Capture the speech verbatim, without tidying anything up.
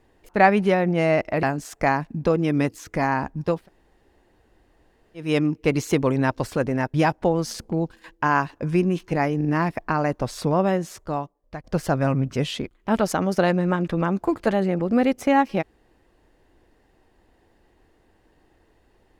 pravidelne Ránska, do Nemecka, do... Neviem, kedy ste boli naposledy na Japonsku a v iných krajinách, ale to Slovensko, tak to sa veľmi teší. Áno, samozrejme, mám tu mamku, ktorá žije v Udmericiach. Ja...